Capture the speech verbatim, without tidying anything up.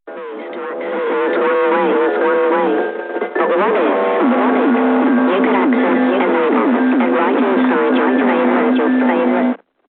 You can access, enable, and right inside your phone your favorite